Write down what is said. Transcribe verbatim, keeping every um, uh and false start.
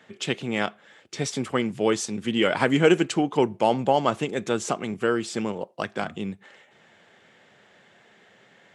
checking out testing between voice and video. Have you heard of a tool called BombBomb? I think it does something very similar like that in